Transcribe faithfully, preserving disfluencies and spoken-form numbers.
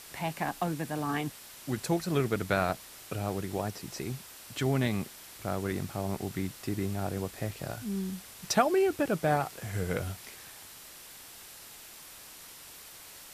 Packer over the line. We've talked a little bit about Rawiri Waititi. Joining Rawiri in Parliament will be Debbie Ngarewa-Packer. Mm. Tell me a bit about her.